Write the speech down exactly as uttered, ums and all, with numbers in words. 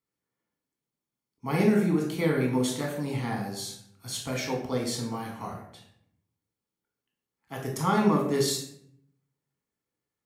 My interview with Carrie most definitely has a special place in my heart. At the time of this